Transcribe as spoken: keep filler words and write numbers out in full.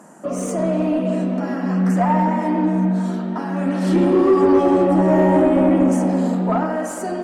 Say back then our universe wasn't